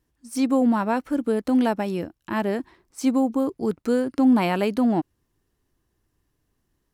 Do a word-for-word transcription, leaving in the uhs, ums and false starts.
जिबौ माबाफोरबो दंलाबायो आरो जिबौबो उथबो दंनायालाय दङ।